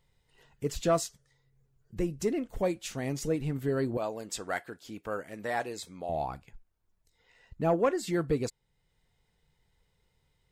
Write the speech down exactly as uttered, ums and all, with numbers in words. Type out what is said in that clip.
It's just, they didn't quite translate him very well into Record Keeper, and that is Mog. Now, what is your biggest...